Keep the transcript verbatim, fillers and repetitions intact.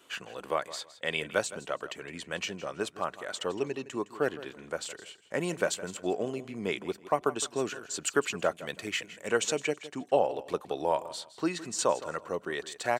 Advice. Any investment opportunities mentioned on this podcast are limited to accredited investors. Any investments will only be made with proper disclosure, subscription documentation, and are subject to all applicable laws. Please consult an appropriate tax